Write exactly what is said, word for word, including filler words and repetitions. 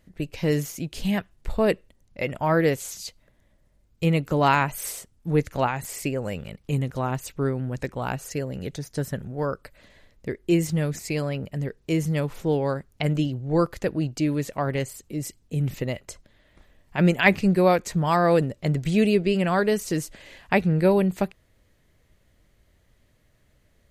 because you can't put an artist in a glass with glass ceiling and in a glass room with a glass ceiling. It just doesn't work. There is no ceiling and there is no floor, and the work that we do as artists is infinite. I mean, I can go out tomorrow, and, and the beauty of being an artist is I can go and fuck